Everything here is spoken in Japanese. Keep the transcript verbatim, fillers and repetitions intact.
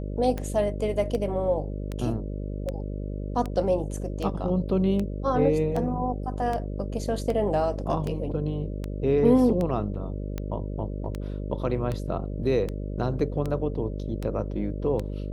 メイクされてるだけでもう結ん。構パッと目につくっていあ、うか、本当にあ、あの人、あえの方お化粧してるんだとかあ、っていうふうに。本当にえー、うん。そうなんだ。あ、あ、あ、わかりました。で、なんでこんなことを聞いたかというと、